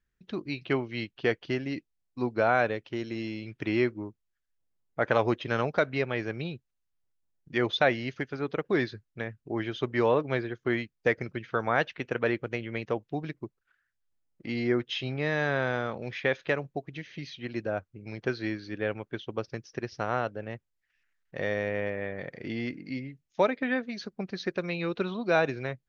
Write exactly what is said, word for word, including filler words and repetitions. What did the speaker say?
muito e que eu vi que aquele lugar, aquele emprego, aquela rotina não cabia mais a mim, eu saí e fui fazer outra coisa, né? Hoje eu sou biólogo, mas eu já fui técnico de informática e trabalhei com atendimento ao público. E eu tinha um chefe que era um pouco difícil de lidar, e muitas vezes. Ele era uma pessoa bastante estressada, né? É, E, e fora que eu já vi isso acontecer também em outros lugares, né?